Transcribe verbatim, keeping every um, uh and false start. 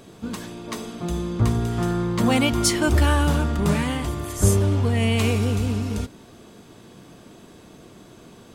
When it took our breaths away.